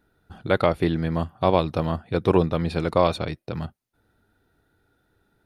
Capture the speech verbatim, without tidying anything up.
läga filmima, avaldama ja turundamisele kaasa aitama.